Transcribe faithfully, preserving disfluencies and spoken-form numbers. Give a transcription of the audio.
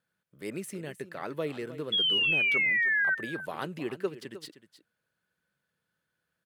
வெனிஸி நாட்டு கால்வாயிலிருந்து வந்த துர்நாற்றம் அப்படியே வாந்தி எடுக்க வச்சிடுச்சு.